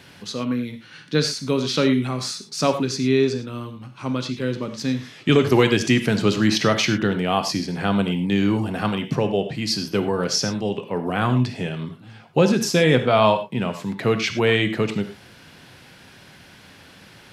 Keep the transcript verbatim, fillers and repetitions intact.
So, I mean, just goes to show you how selfless he is and um, how much he cares about the team. You look at the way this defense was restructured during the offseason, how many new and how many Pro Bowl pieces that were assembled around him. What does it say about, you know, from Coach Wade, Coach Mc